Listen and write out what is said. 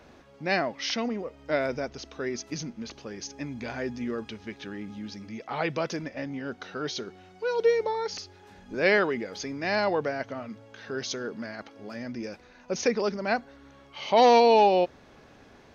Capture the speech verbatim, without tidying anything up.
Now, show me what, uh, that this praise isn't misplaced, and guide the orb to victory using the I button and your cursor. Will do, boss! There we go. See, now we're back on Cursor Map Landia. Let's take a look at the map. Oh!